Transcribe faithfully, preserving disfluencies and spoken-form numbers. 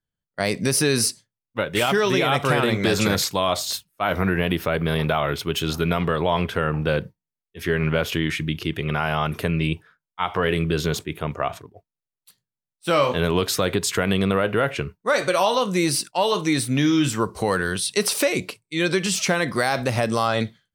right? This is right. The, op- purely the an operating business metric. Lost five hundred eighty-five million dollars, which is the number long term that if you're an investor, you should be keeping an eye on. Can the operating business become profitable? So, and it looks like it's trending in the right direction. Right. But all of these all of these news reporters, it's fake. You know, they're just trying to grab the headline.